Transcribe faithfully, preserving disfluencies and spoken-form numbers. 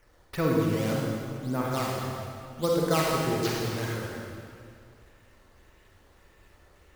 Tell you, man, not I, what the gossip is in the matter.